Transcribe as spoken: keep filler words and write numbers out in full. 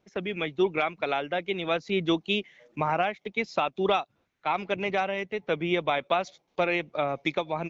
सभी मजदूर ग्राम कलालदा के निवासी जो कि महाराष्ट्र के सातुरा काम करने जा रहे थे, तभी ये बाईपास पर पिकअप वाहन